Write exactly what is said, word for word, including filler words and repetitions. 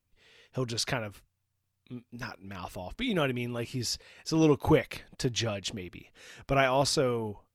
he'll just kind of not mouth off, but you know what I mean? Like he's, it's a little quick to judge maybe. But I also